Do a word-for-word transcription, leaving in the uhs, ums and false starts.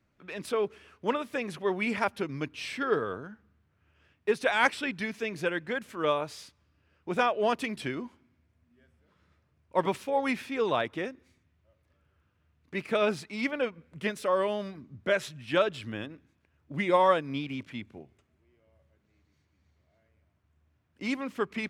And so one of the things where we have to mature is to actually do things that are good for us without wanting to, or before we feel like it, because even against our own best judgment, we are a needy people. Even for people